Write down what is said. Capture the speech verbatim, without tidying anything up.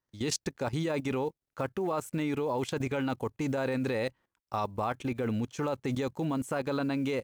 ಎಷ್ಟ್ ಕಹಿಯಾಗಿರೋ, ಕಟು ವಾಸ್ನೆ ಇರೋ ಔಷಧಿಗಳ್ನ ಕೊಟ್ಟಿದಾರೇಂದ್ರೆ ಆ ಬಾಟ್ಲಿಗಳ್ ಮುಚ್ಚುಳ ತೆಗ್ಯಕ್ಕೂ ಮನ್ಸಾಗಲ್ಲ ನಂಗೆ.